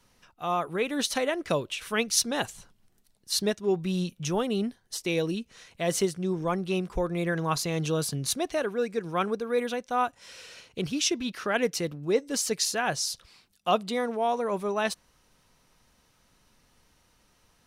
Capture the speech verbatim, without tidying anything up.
Uh, Raiders tight end coach, Frank Smith. Smith will be joining Staley as his new run game coordinator in Los Angeles. And Smith had a really good run with the Raiders, I thought. And he should be credited with the success of Darren Waller over the last